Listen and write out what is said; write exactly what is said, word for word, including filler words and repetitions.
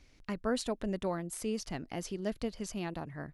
I burst open the door and seized him as he lifted his hand on her.